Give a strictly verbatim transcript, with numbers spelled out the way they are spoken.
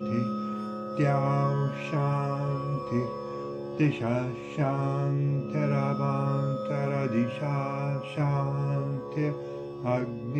Dhyau Shanti, Disha Shanti, Ravantara Disha Shanti, Agni